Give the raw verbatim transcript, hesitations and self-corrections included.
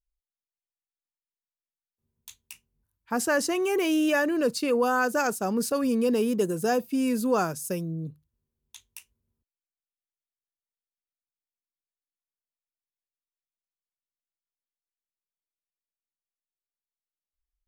Hasashen yanayi ya nuna cewa za a samu sauyin yanayi daga zafi zuwa sanyi.